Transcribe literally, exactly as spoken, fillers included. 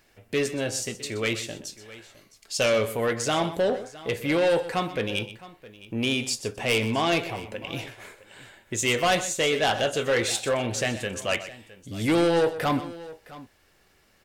business situations. So, for example, if your company needs to pay my company, you see, if I say that, that's a very strong sentence, like, your company